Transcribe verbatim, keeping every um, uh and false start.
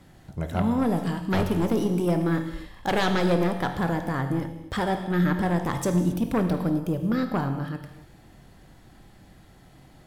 นะครับอ๋อเหรอคะหมายถึงว่าในอินเดียมารามายณะกับภารตะเนี่ยภารมหาภารตะจะมีอิทธิพลต่อคนอินเดียมากกว่ามหา